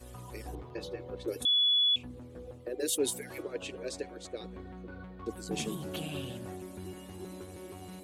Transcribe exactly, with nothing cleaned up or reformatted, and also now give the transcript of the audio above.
Best Network. So and this was very much, you know, S Network's got the position.